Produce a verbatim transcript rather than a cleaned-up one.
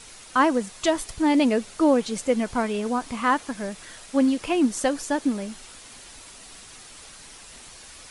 I was just planning a gorgeous dinner party I want to have for her when you came so suddenly.